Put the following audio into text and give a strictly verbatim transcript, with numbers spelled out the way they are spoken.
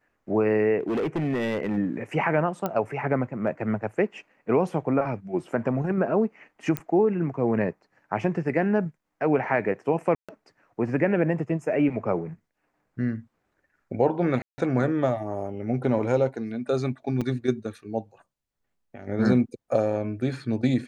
و- ولقيت ان ال- في حاجه ناقصه او في حاجه ما كان ما كان- ما كفتش، الوصفه كلها هتبوظ. فانت مهم قوي تشوف كل المكونات عشان تتجنب، اول حاجه تتوفر وقت، وتتجنب ان انت تنسى اي مكون. مم. وبرضه من الحاجات المهمة اللي ممكن أقولها لك إن أنت لازم تكون نظيف جدا في المطبخ. يعني امم. لازم تبقى نظيف نظيف